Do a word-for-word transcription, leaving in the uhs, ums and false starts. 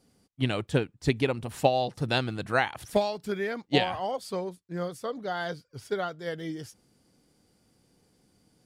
you know, to to get them to fall to them in the draft. Fall to them, yeah. Or also, you know, some guys sit out there and they just